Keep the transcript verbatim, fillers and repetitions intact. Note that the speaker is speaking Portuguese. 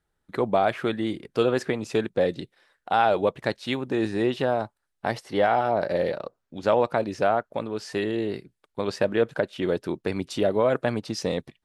que eu baixo, ele, toda vez que eu inicio, ele pede, ah, o aplicativo deseja rastrear, é, usar ou localizar quando você, quando você abrir o aplicativo. Aí tu permitir agora, permitir sempre.